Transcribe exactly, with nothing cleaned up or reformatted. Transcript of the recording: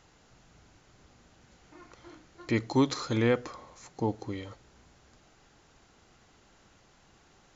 пекут хлеб в кокуе